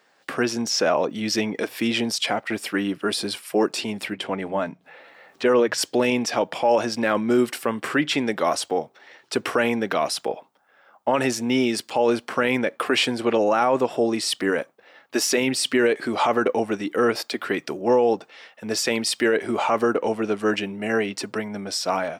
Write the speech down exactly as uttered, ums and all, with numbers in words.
prison cell using Ephesians chapter three, verses fourteen through twenty-one. Darrell explains how Paul has now moved from preaching the gospel to praying the gospel. On his knees, Paul is praying that Christians would allow the Holy Spirit, the same Spirit who hovered over the earth to create the world, and the same Spirit who hovered over the Virgin Mary to bring the Messiah,